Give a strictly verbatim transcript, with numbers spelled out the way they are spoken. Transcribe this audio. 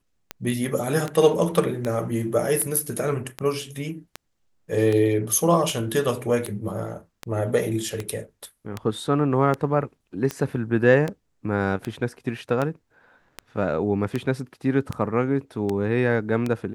بيبقى عليها الطلب اكتر، لان بيبقى عايز الناس تتعلم التكنولوجيا دي آه، بسرعة عشان تقدر تواكب مع مع باقي الشركات. يعني خصوصا ان هو يعتبر لسه في البداية، ما فيش ناس كتير اشتغلت، ف... وما فيش ناس كتير اتخرجت وهي جامدة في